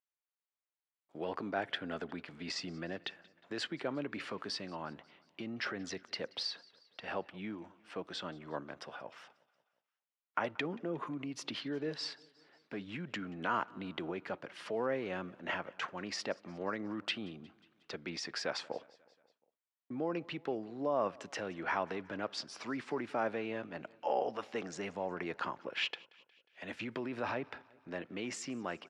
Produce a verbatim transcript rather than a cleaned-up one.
Welcome back to another week of V C Minute. This week I'm going to be focusing on intrinsic tips to help you focus on your mental health. I don't know who needs to hear this, but you do not need to wake up at four a.m. and have a twenty-step morning routine to be successful. Morning people love to tell you how they've been up since three forty-five a.m. and all the things they've already accomplished. And if you believe the hype, then it may seem like